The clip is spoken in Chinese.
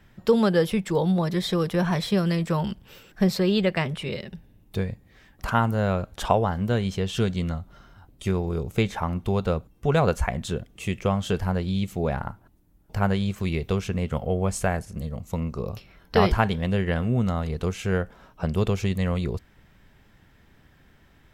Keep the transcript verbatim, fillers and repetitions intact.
多么的去琢磨，就是我觉得还是有那种很随意的感觉。对，它的潮玩的一些设计呢，就有非常多的布料的材质去装饰它的衣服呀，它的衣服也都是那种 oversize 那种风格，然后它里面的人物呢也都是很多都是那种有